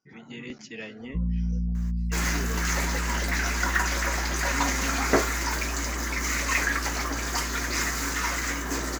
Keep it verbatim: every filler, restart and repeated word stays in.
bigerekeranye yabyubatse